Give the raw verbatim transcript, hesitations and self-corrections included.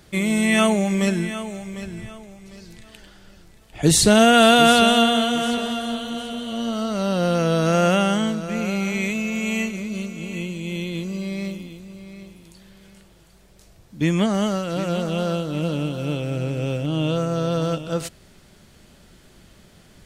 يوم الحساب بما